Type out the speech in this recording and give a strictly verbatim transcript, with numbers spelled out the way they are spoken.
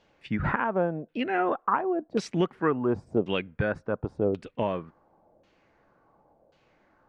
If you haven't, you know, I would just look for a list of like best episodes of